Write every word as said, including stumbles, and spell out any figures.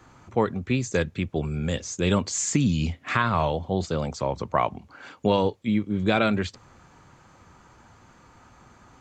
important piece that people miss. They don't see how wholesaling solves a problem. Well, you, you've got to understand